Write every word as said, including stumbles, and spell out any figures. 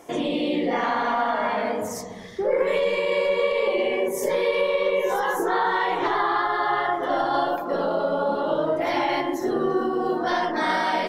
Delights, green sings my heart of gold, and to but my